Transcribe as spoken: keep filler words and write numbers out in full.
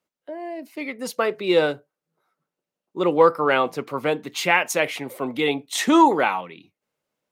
I figured this might be a little workaround to prevent the chat section from getting too rowdy.